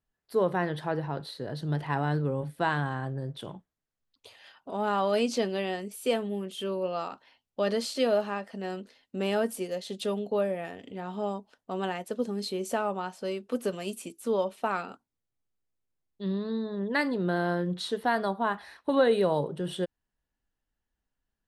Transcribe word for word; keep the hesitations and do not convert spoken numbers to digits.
做饭就超级好吃，什么台湾卤肉饭啊那种。哇，我一整个人羡慕住了。我的室友的话，可能没有几个是中国人，然后我们来自不同学校嘛，所以不怎么一起做饭。嗯，那你们吃饭的话，会不会有就是